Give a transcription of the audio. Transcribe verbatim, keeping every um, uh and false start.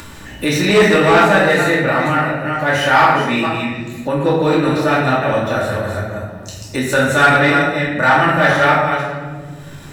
इसलिए दुर्वासा जैसे ब्राह्मण का शाप भी उनको कोई नुकसान ना पहुंचा सकता। इस संसार में ब्राह्मण का शाप